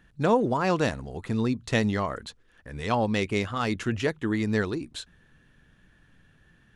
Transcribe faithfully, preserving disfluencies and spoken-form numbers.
No wild animal can leap ten yards, and they all make a high trajectory in their leaps.